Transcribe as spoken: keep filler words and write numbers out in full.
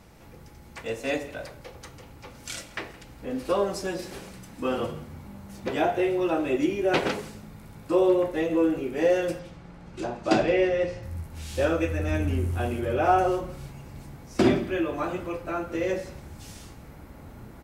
es esta. Entonces, bueno, ya tengo la medida, todo, tengo el nivel, las paredes, tengo que tener anivelado. Siempre lo más importante es